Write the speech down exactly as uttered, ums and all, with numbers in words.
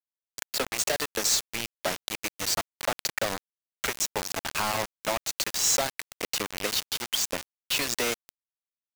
So we started this week by giving you some practical principles on how not to suck at your relationships. Then Tuesday,